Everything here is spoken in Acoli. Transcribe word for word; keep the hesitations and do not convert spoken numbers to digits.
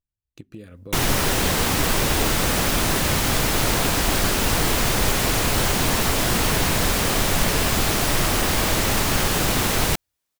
ki pyera aboro.